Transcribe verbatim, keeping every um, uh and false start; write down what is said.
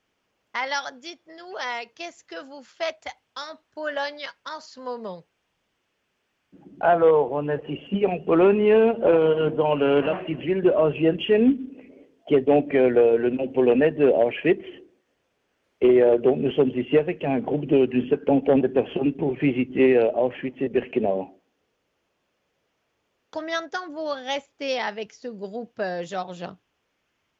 Alors, dites-nous, euh, qu'est-ce que vous faites en Pologne en ce moment? Alors, on est ici en Pologne, euh, dans le, la petite ville de Oświęcim, qui est donc euh, le, le nom polonais de Auschwitz. Et euh, donc, nous sommes ici avec un groupe de, de soixante-dix de personnes pour visiter euh, Auschwitz et Birkenau. Combien de temps vous restez avec ce groupe, euh, Georges?